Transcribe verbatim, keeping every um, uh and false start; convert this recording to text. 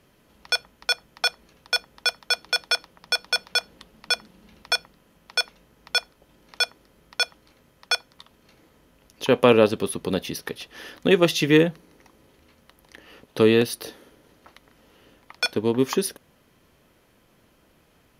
Trzeba parę razy po prostu ponaciskać. No i właściwie to jest, to byłoby wszystko.